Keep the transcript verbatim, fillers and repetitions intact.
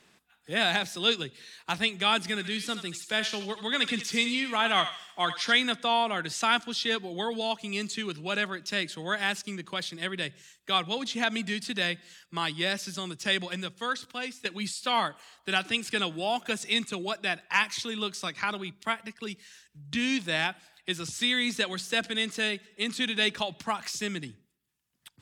Yeah, absolutely. I think God's going to do something special. We're, we're going to continue, right, our, our train of thought, our discipleship, what we're walking into with whatever it takes. Where we're asking the question every day, God, what would you have me do today? My yes is on the table. And the first place that we start that I think is going to walk us into what that actually looks like, how do we practically do that, is a series that we're stepping into, into today called Proximity.